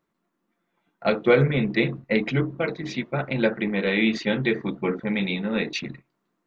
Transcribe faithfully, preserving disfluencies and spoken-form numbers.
Actualmente, el club participa en la Primera División de fútbol femenino de Chile.